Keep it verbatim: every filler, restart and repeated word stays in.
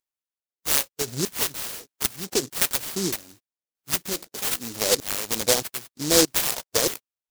If you could, if you could pick a season, you pick Titans right now over Nebraska's no doubt, right?